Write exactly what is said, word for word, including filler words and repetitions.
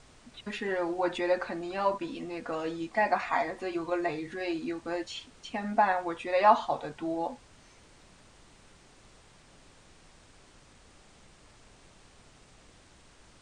就是我觉得肯定要比那个一带个孩子有个累赘有个牵牵绊，我觉得要好得多。